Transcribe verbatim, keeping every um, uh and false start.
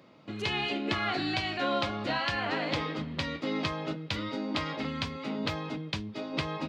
Take my little time.